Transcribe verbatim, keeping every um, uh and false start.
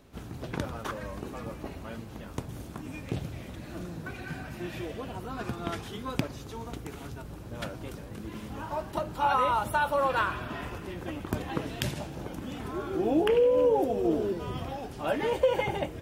我打算だけどな、キーワードは地長だっていう話だった。だからケンちゃんね。おっとっと、さあフォローだ。おお。あれ。